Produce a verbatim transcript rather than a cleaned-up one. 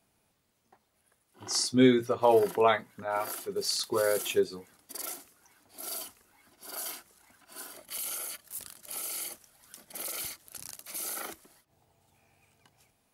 And smooth the hole blank now with a square chisel.